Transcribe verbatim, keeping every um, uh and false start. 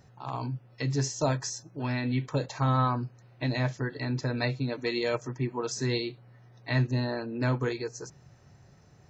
Um, it just sucks when you put time and effort into making a video for people to see, and then nobody gets to see.